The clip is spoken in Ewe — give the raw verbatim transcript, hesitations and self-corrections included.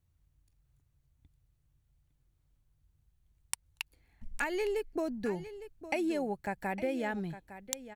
Alilikpo do eye wòkaka ɖe yame.